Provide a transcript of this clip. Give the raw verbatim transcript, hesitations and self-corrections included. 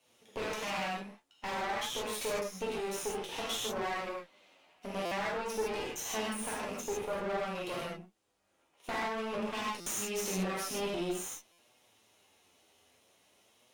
Firsthand, I watched those stories vigorously catch the water, and they always wait ten seconds before rolling again, following the practice used in most navies.